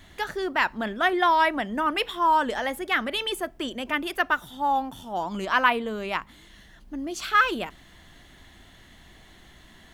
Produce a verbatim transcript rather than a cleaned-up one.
ก็คือแบบเหมือนลอยๆเหมือนนอนไม่พอหรืออะไรสักอย่างไม่ได้มีสติในการที่จะประคองของหรืออะไรเลยอ่ะมันไม่ใช่อ่ะ